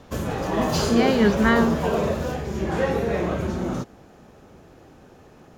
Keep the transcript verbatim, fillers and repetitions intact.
Я ее знаю.